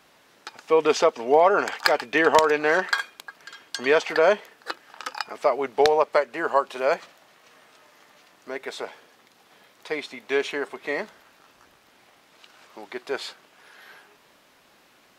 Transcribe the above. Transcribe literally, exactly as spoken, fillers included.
I filled this up with water and I got the deer heart in there from yesterday. I thought we'd boil up that deer heart today. Make us a tasty dish here if we can. We'll get this